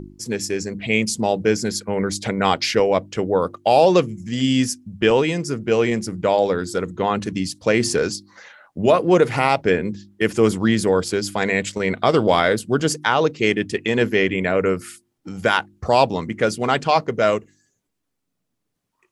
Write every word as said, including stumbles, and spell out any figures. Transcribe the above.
businesses and paying small business owners to not show up to work. All of these billions of billions of dollars that have gone to these places, what would have happened if those resources, financially and otherwise, were just allocated to innovating out of that problem? Because when I talk about